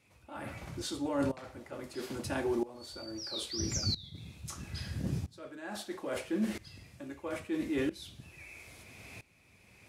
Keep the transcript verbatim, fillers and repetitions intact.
Hi, this is Loren Lockman coming to you from the Tanglewood Wellness Center in Costa Rica. So I've been asked a question, and the question is,